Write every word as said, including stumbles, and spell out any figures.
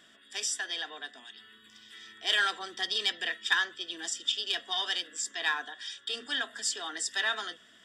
Festa dei lavoratori. Erano contadine e braccianti di una Sicilia povera e disperata, che in quell'occasione speravano